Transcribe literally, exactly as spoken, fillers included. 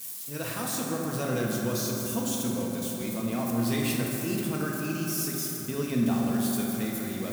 Yeah, the House of Representatives was supposed to vote this week on the authorization of eight hundred eighty-six billion dollars to pay for the U S